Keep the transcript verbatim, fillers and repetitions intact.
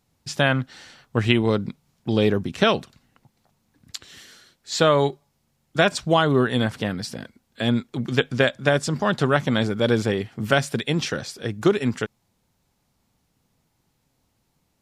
then, where he would later be killed. So that's why we were in Afghanistan. And th- that that's important to recognize that that is a vested interest, a good interest